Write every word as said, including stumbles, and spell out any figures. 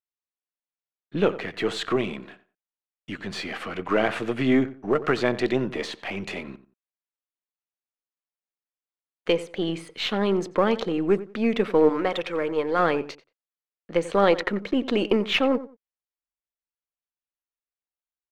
Look at your screen. You can see a photograph of the view represented in this painting. This piece shines brightly with beautiful Mediterranean light. This light completely enchants